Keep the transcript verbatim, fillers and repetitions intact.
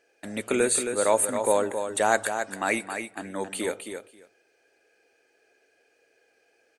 and Nicholas were often called Jack, Mike, and Nokia.